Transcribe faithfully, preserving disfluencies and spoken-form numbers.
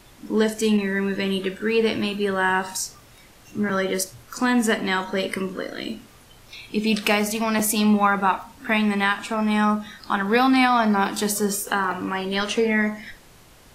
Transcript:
lifting or remove any debris that may be left, and really just cleanse that nail plate completely. If you guys do want to see more about preparing the natural nail on a real nail and not just this um, my nail trainer